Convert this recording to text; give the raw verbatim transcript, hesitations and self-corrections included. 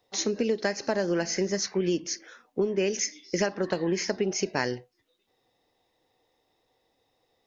Són pilotats per adolescents escollits, un d'ells és el protagonista principal.